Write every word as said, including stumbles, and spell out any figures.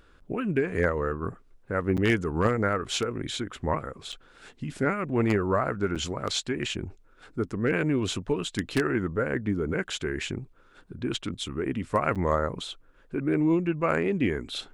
One day, however, having made the run out of seventy-six miles, he found when he arrived at his last station that the man who was supposed to carry the bag to the next station, a distance of eighty-five miles, had been wounded by Indians